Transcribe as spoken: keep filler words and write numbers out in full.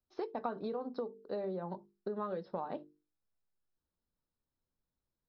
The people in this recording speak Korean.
혹시 약간 이런 쪽을 영, 음악을 좋아해?